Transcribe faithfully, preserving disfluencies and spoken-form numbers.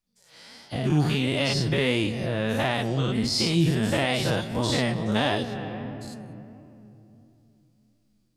En hoe ging de S B uh, vijfhonderdzevenenvijftig procent uit?